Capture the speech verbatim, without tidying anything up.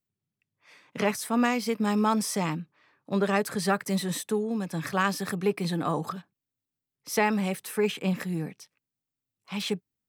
Rechts van mij zit mijn man Sam, onderuitgezakt in zijn stoel met een glazige blik in zijn ogen. Sam heeft Frisch ingehuurd. Hij is je